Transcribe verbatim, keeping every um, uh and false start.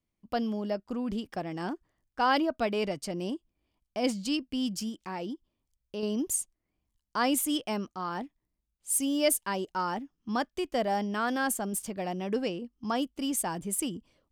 ಸಂಪನ್ಮೂಲ ಕ್ರೋಢೀಕರಣ, ಕಾರ್ಯಪಡೆ ರಚನೆ, ಎಸ್‌ಜಿಪಿಜಿಐ, ಏಮ್ಸ್, ಐಸಿಎಂಆರ್, ಸಿಎಸ್ಐಆರ್ ಮತ್ತಿತರ ನಾನಾ ಸಂಸ್ಥೆಗಳ ನಡುವೆ ಮೈತ್ರಿ ಸಾಧಿಸಿ,